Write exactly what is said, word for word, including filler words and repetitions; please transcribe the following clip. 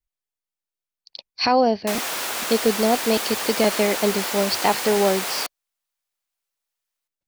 However, they could not make it together and divorced afterwards.